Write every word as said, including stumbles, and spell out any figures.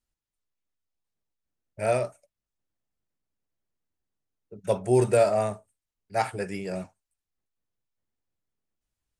اه، الدبور ده، اه. نحلة دي، اه.